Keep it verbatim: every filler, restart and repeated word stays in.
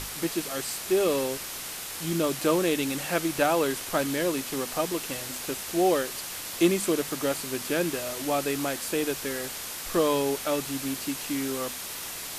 bitches are still, you know, donating in heavy dollars primarily to Republicans to thwart any sort of progressive agenda, while they might say that they're pro-L G B T Q or